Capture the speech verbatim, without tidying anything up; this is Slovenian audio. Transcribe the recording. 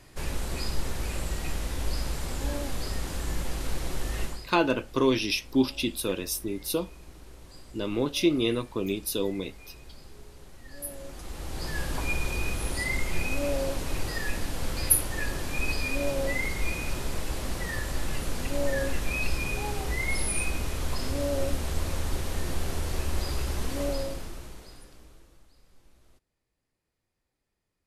Kadar prožiš puščico resnico, namoči njeno konico v med.